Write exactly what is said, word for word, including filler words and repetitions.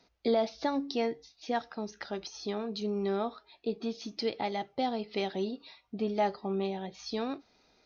La cinquième circonscription du Nord était située à la périphérie de l'agglomération.